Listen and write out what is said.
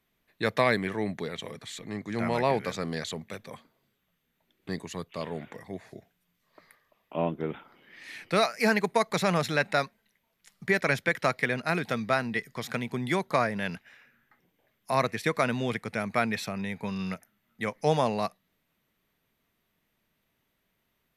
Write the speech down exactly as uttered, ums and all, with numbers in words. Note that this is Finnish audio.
Ja taimi rumpujen soitossa. Niin kuin jumalauta se mies on peto. Niin kuin soittaa rumpuja. Huhhuh. On kyllä. Tuo ihan niin kuin pakko sanoa sille, että Pietarin Spektaakkeli on älytön bändi, koska niin kuin jokainen artisti, jokainen muusikko teidän bändissä on niin kuin jo omalla